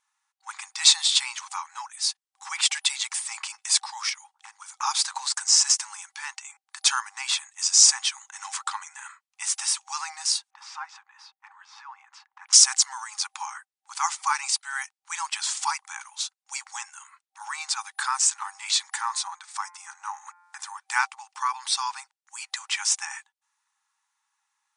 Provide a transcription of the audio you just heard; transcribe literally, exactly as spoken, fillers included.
When conditions change without notice, quick strategic thinking is crucial, and with obstacles consistently impending, determination is essential in overcoming them. It's this willingness, decisiveness, and resilience that sets Marines apart. With our fighting spirit, we don't just fight battles, we win them. Marines are the constant our nation counts on to fight the unknown, and through adaptable problem solving, we do just that.